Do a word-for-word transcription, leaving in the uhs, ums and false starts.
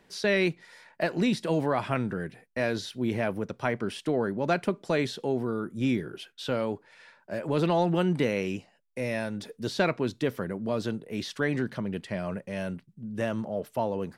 say at least over a hundred, as we have with the Piper story. Well, that took place over years. So uh, it wasn't all in one day, and the setup was different. It wasn't a stranger coming to town and them all following